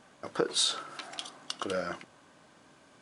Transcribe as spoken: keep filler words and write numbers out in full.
outputs. Got a